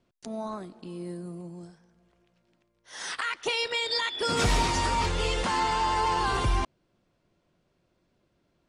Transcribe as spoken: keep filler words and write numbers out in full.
Want you. I came in like a wrecking ball.